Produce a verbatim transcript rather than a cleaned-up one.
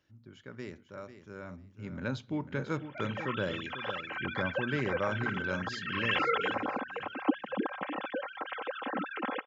Du ska veta att äh, himmelens port är öppen för dig. Du kan få leva himmelens glädje.